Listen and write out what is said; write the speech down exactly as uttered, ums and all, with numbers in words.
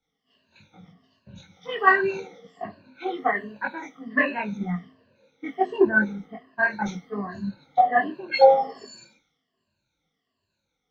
Hey, Barbie. Hey, Barbie, I got a great idea. The fishing village was hit hard by the storm. Don't you think so?